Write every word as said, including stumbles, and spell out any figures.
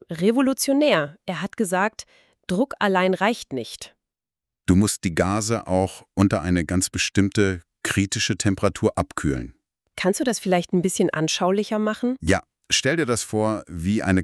revolutionär. Er hat gesagt, Druck allein reicht nicht. Du musst die Gase auch unter eine ganz bestimmte kritische Temperatur abkühlen. Kannst du das vielleicht ein bisschen anschaulicher machen? Ja, stell dir das vor wie eine